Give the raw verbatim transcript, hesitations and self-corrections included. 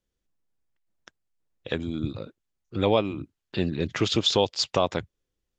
ال- اللي هو الانتروسيف ثوتس بتاعتك